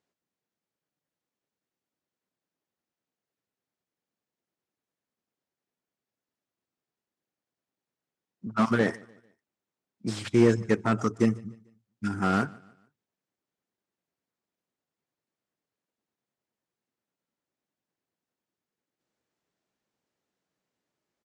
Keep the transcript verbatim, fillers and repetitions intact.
No, hombre, y fíjese que tanto tiempo. Ajá.